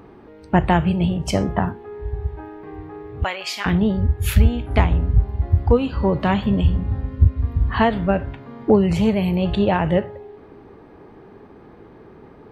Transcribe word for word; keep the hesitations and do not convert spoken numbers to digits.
पता भी नहीं चलता। परेशानी फ्री टाइम कोई होता ही नहीं, हर वक्त उलझे रहने की आदत